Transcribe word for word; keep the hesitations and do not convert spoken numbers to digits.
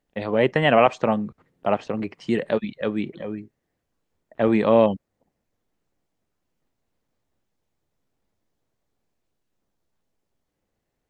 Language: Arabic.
هوايات تانية، انا بلعب شطرنج. بلعب شطرنج كتير قوي قوي قوي قوي. اه.